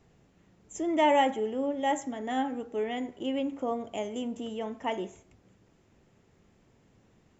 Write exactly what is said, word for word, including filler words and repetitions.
Sundarajulu Lakshmana Perumal, Irene Khong and Lim Yi Yong Charles